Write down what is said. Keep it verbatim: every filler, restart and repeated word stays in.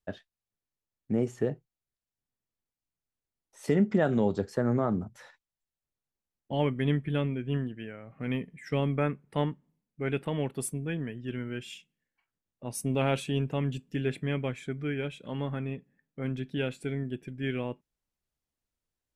Neyse. Senin plan ne olacak? Sen onu anlat. Abi benim plan dediğim gibi ya. Hani şu an ben tam böyle tam ortasındayım ya, yirmi beş. Aslında her şeyin tam ciddileşmeye başladığı yaş ama hani önceki yaşların getirdiği rahat